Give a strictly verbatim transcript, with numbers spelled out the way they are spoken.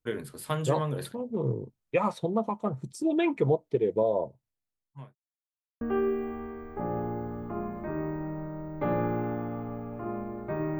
くれるんですか？ い さんじゅう や、万ぐらいですか？多分、いや、そんなかかんない。普通の免許持ってれば、はい。